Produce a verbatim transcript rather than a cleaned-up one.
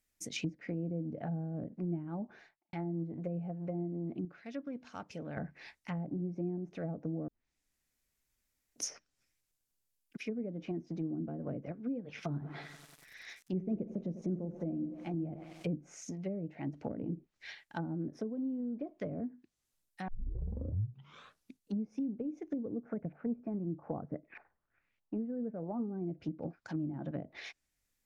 that she's created uh, now, and they have been incredibly popular at museums throughout the world. If you ever get a chance to do one, by the way, they're really fun. You think it's such a simple thing, and yet it's very transporting. Um, so when you get there, uh, you see basically what looks like a freestanding closet, usually with a long line of people coming out of it.